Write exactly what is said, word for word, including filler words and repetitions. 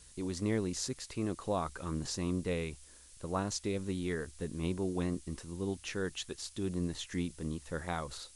It was nearly sixteen o'clock on the same day, the last day of the year, that Mabel went into the little church that stood in the street beneath her house.